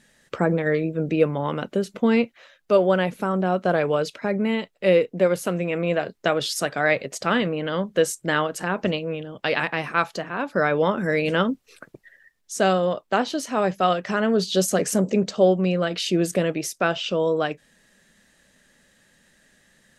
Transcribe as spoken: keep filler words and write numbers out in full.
pregnant or even be a mom at this point. But when I found out that I was pregnant, it, there was something in me that that was just like, all right, it's time, you know, this now it's happening, you know, I I have to have her. I want her, you know. So that's just how I felt. It kind of was just like something told me like she was going to be special. Like